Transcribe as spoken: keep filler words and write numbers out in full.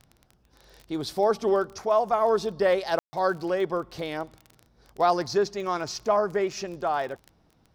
He was forced to work twelve hours a day at a hard labor camp while existing on a starvation diet.